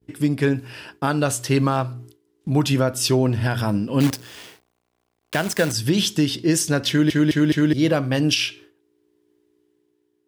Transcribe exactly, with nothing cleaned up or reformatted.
Blickwinkeln an das Thema Motivation heran. Und ganz, ganz wichtig ist natürlich, natürlich, natürlich jeder Mensch